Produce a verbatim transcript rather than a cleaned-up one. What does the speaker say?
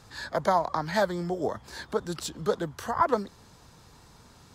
about um, having more. But the, but the problem